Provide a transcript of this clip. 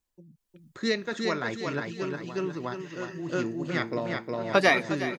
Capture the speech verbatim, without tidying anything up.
เพื่อนก็ชวนหลายทีแล้วพี่ก็รู้สึกว่าเออกูหิวกูอยากลองอยากลองเข้าใจคือ